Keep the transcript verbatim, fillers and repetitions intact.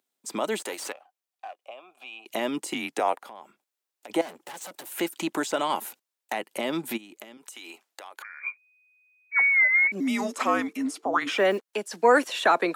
It's Mother's Day sale at M V M T dot com. Again, that's up to fifty percent off at M V M T dot com. Mealtime inspiration. It's worth shopping